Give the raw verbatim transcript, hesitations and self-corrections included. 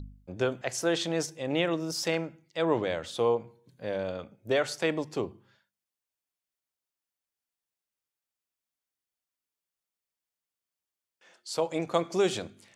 the acceleration is nearly the same everywhere, so uh, they are stable too. So in conclusion,